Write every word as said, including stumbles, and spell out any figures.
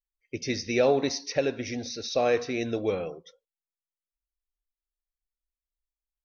It is the oldest television society in the world.